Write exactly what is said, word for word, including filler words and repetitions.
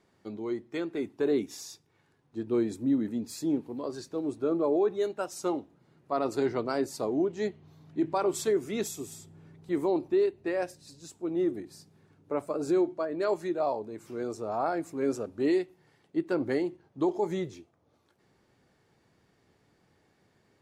oitenta e três de dois mil e vinte e cinco, nós estamos dando a orientação para as regionais de saúde e para os serviços que vão ter testes disponíveis para fazer o painel viral da influenza A, influenza B e também do Covid.